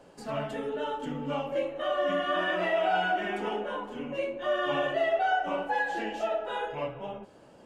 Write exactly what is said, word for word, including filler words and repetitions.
Start to love, to love the animal, to love the animal, perfection.